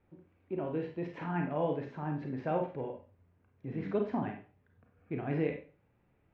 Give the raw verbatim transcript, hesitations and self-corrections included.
you know, there's this time, oh, there's time to myself, but is this good time? You know, is it